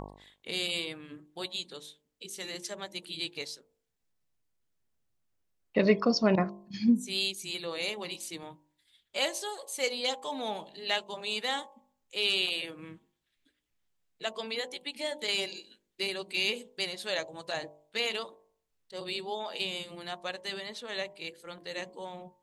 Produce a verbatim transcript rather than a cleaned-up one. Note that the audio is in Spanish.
em, bollitos y se le echa mantequilla y queso. Qué rico suena. Sí, sí, lo es, buenísimo. Eso sería como la comida, em, la comida típica del- de lo que es Venezuela como tal. Pero yo vivo en una parte de Venezuela que es frontera con